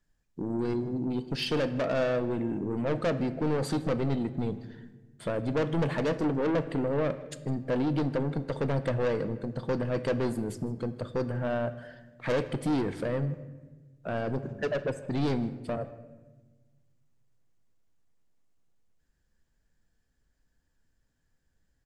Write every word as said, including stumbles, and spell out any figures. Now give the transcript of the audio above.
و- ويخش لك بقى، وال- والموقع بيكون وسيط ما بين الاتنين. فدي برضو من الحاجات اللي بقولك اللي هو انت ليج انت ممكن تاخدها كهواية، ممكن تاخدها كبزنس، ممكن تاخدها حاجات كتير، فاهم؟ آه ممكن تبقى كستريم. ف